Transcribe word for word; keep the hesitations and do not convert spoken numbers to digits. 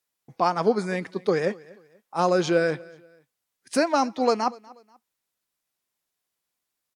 pána, vôbec neviem, kto to je, ale že chcem vám tu len